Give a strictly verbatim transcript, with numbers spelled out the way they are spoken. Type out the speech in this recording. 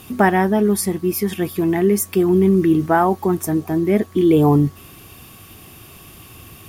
Parada los servicios regionales que unen Bilbao con Santander y León.